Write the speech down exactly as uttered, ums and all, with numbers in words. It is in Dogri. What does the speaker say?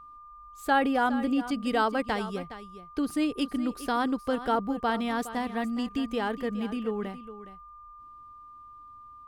साढ़ी आमदनी च गिरावट आई ऐ! तुसें इस नुकसान उप्पर काबू पाने आस्तै रणनीति त्यार करने दी लोड़ ऐ।